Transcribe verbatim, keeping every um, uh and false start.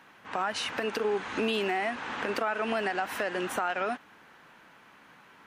pași pentru mine, pentru a rămâne la fel în țară.